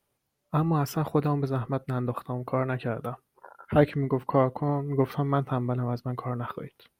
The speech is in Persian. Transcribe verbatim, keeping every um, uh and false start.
اما اصلا خودمو به زحمت ننداختم و کار نکردم. هر کی میگفت کار کن میگفتم من تنبلم از من کار نخواهید.